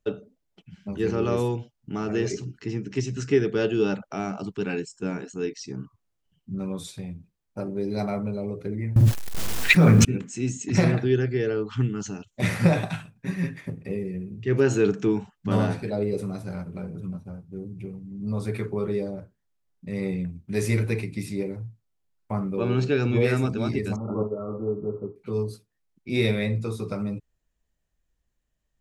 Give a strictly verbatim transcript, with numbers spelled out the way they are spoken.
Ya has Entonces, hablado más de esto. ¿Qué sientes, qué sientes que te puede ayudar a, a superar esta, esta adicción? no lo sé. Tal vez ganarme la lotería. No, mentira. Si, si, si no tuviera que ver algo con azar, Eh, ¿qué puedes hacer tú no, es para... que la vida es un azar, la vida es un azar. Yo, yo no sé qué podría eh, decirte que quisiera Por lo menos que cuando hagas muy bien las ves y matemáticas? estamos rodeados de, de efectos y de eventos totalmente